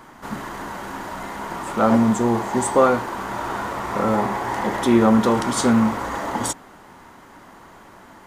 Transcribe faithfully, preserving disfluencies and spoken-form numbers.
Flaggen und so, Fußball, äh, ob die damit auch ein bisschen